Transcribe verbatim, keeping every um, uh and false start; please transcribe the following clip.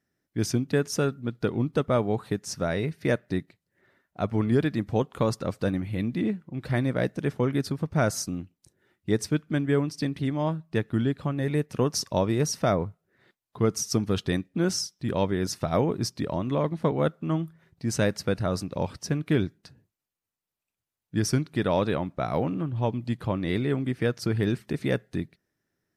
Wir sind jetzt mit der Unterbauwoche zwei fertig. Abonniere den Podcast auf deinem Handy, um keine weitere Folge zu verpassen. Jetzt widmen wir uns dem Thema der Güllekanäle trotz A W S V. Kurz zum Verständnis, die A W S V ist die Anlagenverordnung, die seit zweitausendachtzehn gilt. Wir sind gerade am Bauen und haben die Kanäle ungefähr zur Hälfte fertig.